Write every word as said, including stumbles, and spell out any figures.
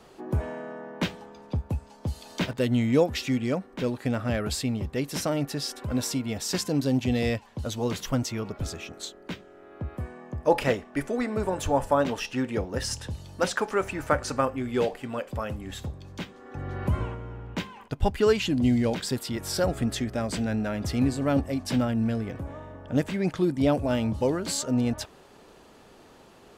At their New York studio, they're looking to hire a senior data scientist and a senior systems engineer, as well as twenty other positions. Okay, before we move on to our final studio list, let's cover a few facts about New York you might find useful. The population of New York City itself in two thousand nineteen is around eight to nine million, and if you include the outlying boroughs and the entire